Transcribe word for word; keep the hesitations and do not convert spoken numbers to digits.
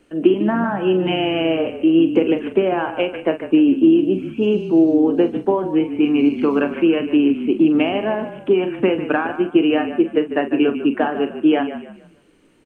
Ντίνα, είναι η τελευταία έκτακτη είδηση που δεσπόζει στην ειδησιογραφία της ημέρας και χθες βράδυ κυριάρχησε στα τηλεοπτικά δελτία